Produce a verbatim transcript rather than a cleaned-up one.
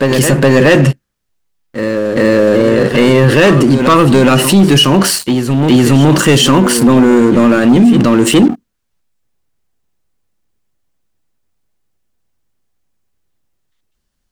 qui s'appelle Red. Euh, et Red, il parle de la fille de Shanks. Et ils ont montré, et ils ont montré Shanks dans le dans l'anime, dans le film.